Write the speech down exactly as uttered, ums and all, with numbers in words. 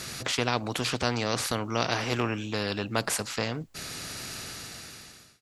مش يلعب مطوشة تانية اصلا ولا اهله لل- للمكسب، فاهم؟